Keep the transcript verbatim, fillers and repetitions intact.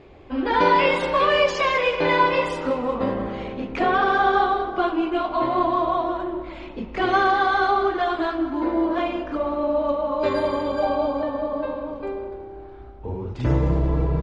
Nais mo'y siya rin nais ko. Ikaw, Panginoon, ikaw lang ang buhay ko. O Diyos.